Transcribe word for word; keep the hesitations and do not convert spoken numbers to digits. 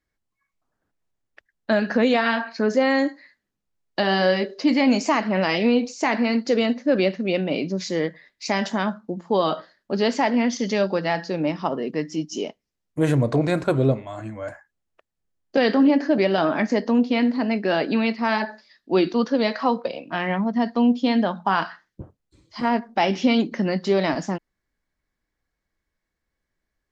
嗯，可以啊。首先，呃，推荐你夏天来，因为夏天这边特别特别美，就是山川湖泊。我觉得夏天是这个国家最美好的一个季节。为什么冬天特别冷吗？因为对，冬天特别冷，而且冬天它那个，因为它纬度特别靠北嘛，然后它冬天的话，它白天可能只有两三。